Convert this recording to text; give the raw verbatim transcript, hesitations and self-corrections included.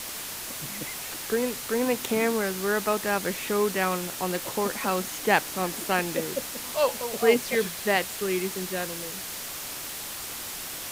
Bring, bring the cameras. We're about to have a showdown on the courthouse steps on Sunday. Oh, oh, Place oh. your bets, ladies and gentlemen.